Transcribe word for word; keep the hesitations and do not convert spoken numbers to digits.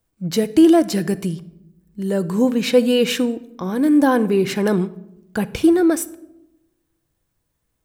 जटिलजगति लघुविषयेषु आनन्दान्वेषणं कठिनमस्ति।